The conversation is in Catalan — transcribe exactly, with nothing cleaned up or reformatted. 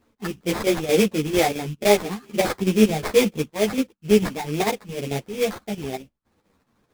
i Secretaria Editorial i Empresa, descrivint els fets i quadres dins del marc normatiu espanyol.